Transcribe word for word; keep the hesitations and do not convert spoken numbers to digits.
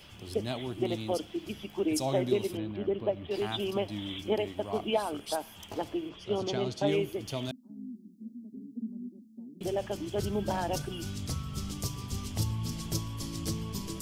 delle forze di sicurezza e delle menti del vecchio regime, e resta così alta la tensione nel paese della caduta di Mubarak.